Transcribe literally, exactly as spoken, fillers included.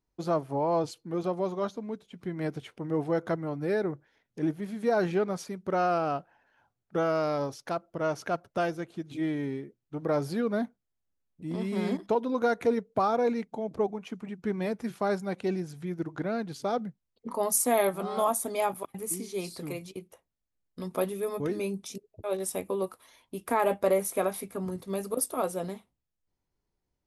Meus avós, meus avós gostam muito de pimenta. Tipo, meu avô é caminhoneiro, ele vive viajando assim para para as capitais aqui de, do Brasil, né? E Uhum. todo lugar que ele para, ele compra algum tipo de pimenta e faz naqueles vidro grandes, sabe? Conserva. Ah, Nossa, minha avó é desse jeito, isso. acredita? Não pode ver uma Pois, pimentinha, ela já sai colocando. E, cara, parece que ela fica muito mais gostosa, né?